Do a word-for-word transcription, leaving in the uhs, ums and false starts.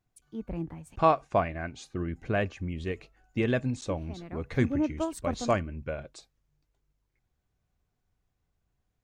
y treinta y seis. Part financed through Pledge Music, the eleven songs were co-produced by Simon Burt.